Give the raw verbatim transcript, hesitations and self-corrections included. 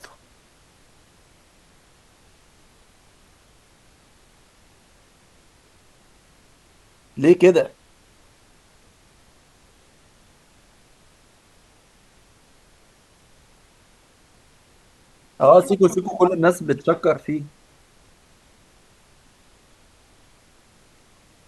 ليه كده؟ اه، سيكو سيكو كل الناس بتشكر فيه.